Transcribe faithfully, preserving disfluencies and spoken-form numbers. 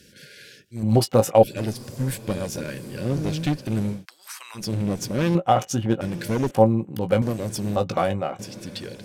muss das auch alles prüfbar sein. Ja? Mhm. Das steht in einem Buch von neunzehnhundertzweiundachtzig, wird eine Quelle von November neunzehnhundertdreiundachtzig zitiert.